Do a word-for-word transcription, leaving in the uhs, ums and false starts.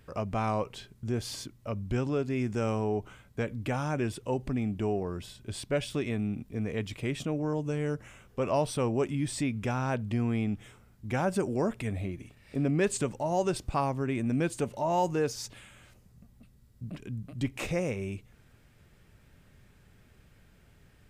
about this ability, though, that God is opening doors, especially in, in the educational world there, but also what you see God doing. God's at work in Haiti. In the midst of all this poverty, in the midst of all this d- decay,